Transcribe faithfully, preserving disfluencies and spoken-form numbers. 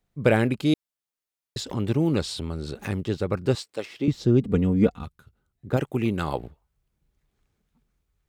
برانڈ کِس أنٛدروٗنس منٛز امِچہِ زبردست تشریح سۭتۍ بنیوو یہِ اکھ گھرکُلی ناو۔